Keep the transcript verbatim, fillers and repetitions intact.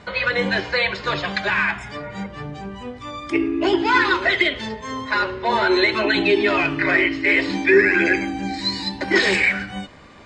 Not even in the same social class. Au revoir, peasants! Have fun living in your crazy spoons.